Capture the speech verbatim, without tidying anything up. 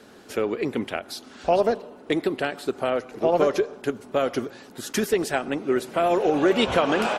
So income tax. All of it? Income tax, the power, to, the power to, to, power to... There's two things happening. There is power already coming.